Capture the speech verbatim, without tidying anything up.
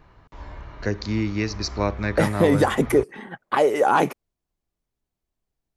Какие есть бесплатные каналы? I could, I, I